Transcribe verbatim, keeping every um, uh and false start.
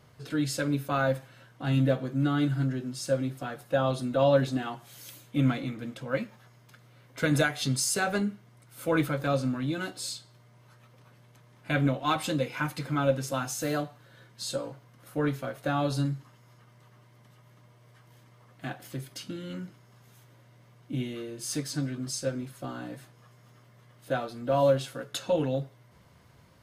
three seventy-five, I end up with nine hundred seventy-five thousand dollars now in my inventory. Transaction seven, forty-five thousand more units. Have no option, they have to come out of this last sale. So forty-five thousand at fifteen is six hundred seventy-five thousand dollars for a total